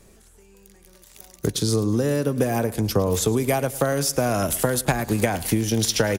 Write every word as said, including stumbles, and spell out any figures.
which is a little bit out of control. So we got a first, uh, first pack, we got Fusion Strike